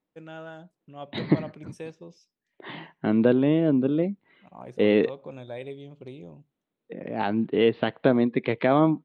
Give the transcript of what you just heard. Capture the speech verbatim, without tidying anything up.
de nada, no apto para princesos. Ándale, ándale. Ay, sobre eh, todo con el aire bien frío. Eh, exactamente, que acaban